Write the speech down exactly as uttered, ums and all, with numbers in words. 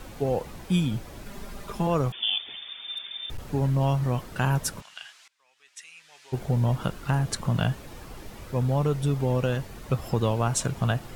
با ای کار گناه را قطع کنه، رابطه ما با گناه قطع کنه و ما را دوباره به خدا وصل کنه.